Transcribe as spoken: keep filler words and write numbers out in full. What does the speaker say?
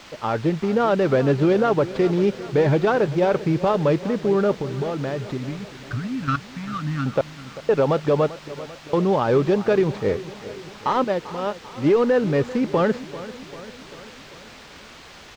Argentina અને Venezuela વચ્ચેની બે હજાર અગિયાર ફીફા મૈત્રીપૂર્ણ ફૂટબોલ મેચ જેવી ઘણી રાષ્ટ્રીય અને આંતરરાષ્ટ્રીય રમતગમતનું આયોજન કર્યું છે. આ મેચમાં લિયોનેલ મેસી પણ